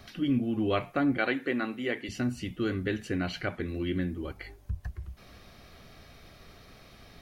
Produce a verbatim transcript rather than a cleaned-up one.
Testuinguru hartan garaipen handiak izan zituen beltzen askapen mugimenduak.